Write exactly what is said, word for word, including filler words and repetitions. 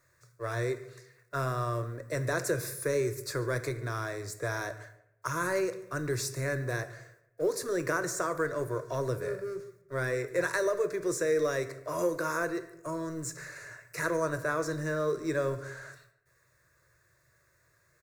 right? Um, and that's a faith to recognize that I understand that ultimately God is sovereign over all of it, mm-hmm. right? And I love when people say like, oh, God owns cattle on a thousand hill, you know.